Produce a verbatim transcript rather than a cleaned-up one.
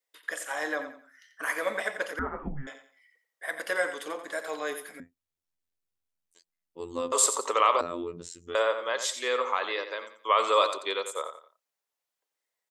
كاس عالم. انا كمان بحب اتابعها، بحب اتابع البطولات بتاعتها لايف كمان. والله بص كنت بلعبها الاول بس ب... ما عادش ليا اروح عليها، فاهم؟ بعد وقت وكده ف